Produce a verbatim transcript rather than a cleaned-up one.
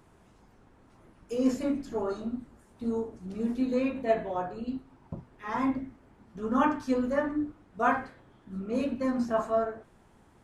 acid throwing to mutilate their body and do not kill them but make them suffer